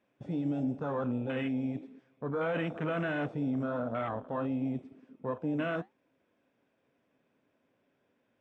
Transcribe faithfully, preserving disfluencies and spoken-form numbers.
فيمن توليت وبارك لنا فيما أعطيت وقنا